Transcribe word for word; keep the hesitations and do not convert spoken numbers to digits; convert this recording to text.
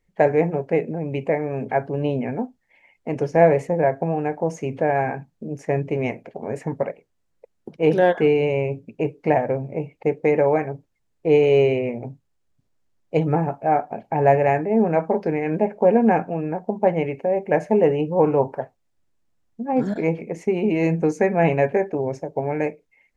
tal vez no te no invitan a tu niño, ¿no? Entonces a veces da como una cosita, un sentimiento, como dicen por ahí. Claro. Este, eh, claro, este, pero bueno, eh, es más, a, a la grande, en una oportunidad en la escuela, una, una compañerita de clase le dijo loca. Ay, Ah, que- sí, entonces imagínate tú, o sea, cómo le,